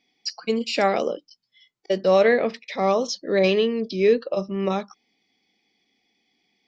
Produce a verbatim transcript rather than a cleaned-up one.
Queen Charlotte, the daughter of Charles, reigning Duke of Mecklenburg.